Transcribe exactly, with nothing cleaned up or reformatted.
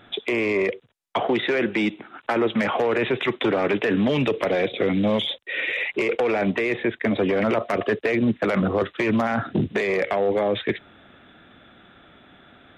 eh, a juicio del B I D, a los mejores estructuradores del mundo para esto, unos eh, holandeses que nos ayudan a la parte técnica, la mejor firma de abogados que